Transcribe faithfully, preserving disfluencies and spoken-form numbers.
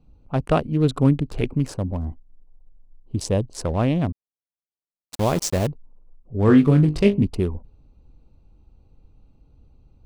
I thought you was going to take me somewhere." He said, "So I am." So I said, "Where are you going to take me to?"